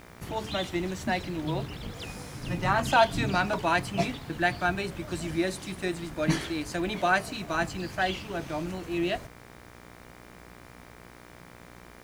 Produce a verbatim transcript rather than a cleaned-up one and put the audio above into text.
Fourth most venomous snake in the world. The downside to a mamba biting you, the black mamba, is because he rears two-thirds of his body into the air. So when he bites you, he bites you in the facial, abdominal area.